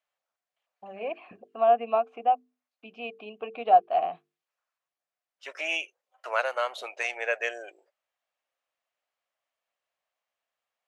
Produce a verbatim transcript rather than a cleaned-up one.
अरे तुम्हारा दिमाग सीधा पीजी एटीन पर क्यों जाता है? क्योंकि तुम्हारा नाम सुनते ही मेरा दिल